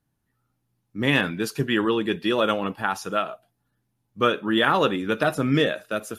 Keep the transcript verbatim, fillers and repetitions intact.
man, this could be a really good deal. I don't want to pass it up. But reality, that that's a myth. That's a